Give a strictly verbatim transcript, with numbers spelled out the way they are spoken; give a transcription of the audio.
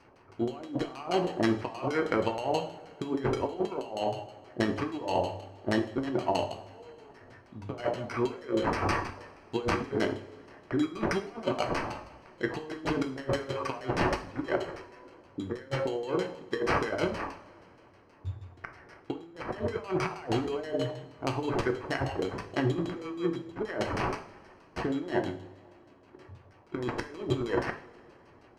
one God and Father of all, who is over all, and through all, and in all. But grace was given to each one of us, according to the measure of Christ's gift. Therefore, it says, when he ascended on high, he led a host of captives, and he gave gifts to men. In saying this,